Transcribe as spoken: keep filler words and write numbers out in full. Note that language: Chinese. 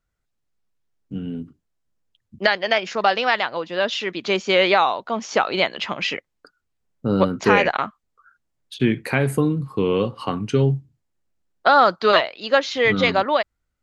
嗯，那那那你说吧，另外两个我觉得是比这些要更小一点的城市，我嗯，对，猜的啊。是开封和杭州。嗯，对，一个是这个嗯。洛